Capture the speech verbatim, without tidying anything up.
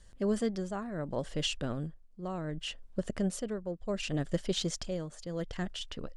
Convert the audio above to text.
It was a desirable fishbone, large, with a considerable portion of the fish's tail still attached to it.